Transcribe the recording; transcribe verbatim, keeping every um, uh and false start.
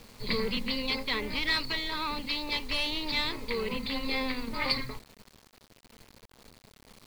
गोरी दियां झांजरां बलाउंदियां गईयां गोरी दियां